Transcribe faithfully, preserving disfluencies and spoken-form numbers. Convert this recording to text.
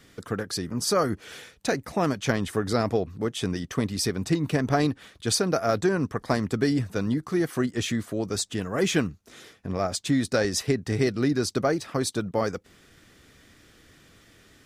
the critics even so. Take climate change, for example, which in the twenty seventeen campaign, Jacinda Ardern proclaimed to be the nuclear-free issue for this generation. In last Tuesday's head-to-head leaders debate hosted by the